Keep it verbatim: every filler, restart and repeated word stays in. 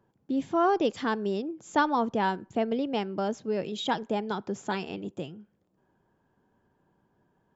before they come in some of their family members will instruct them not to sign anything